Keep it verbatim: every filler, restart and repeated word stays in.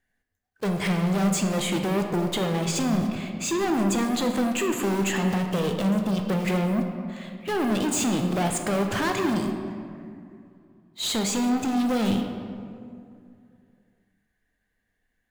本台邀请了许多读者来信，希望能将这份祝福传达给 Andy 本人。让我们一起 Let's go party！ 首先第一位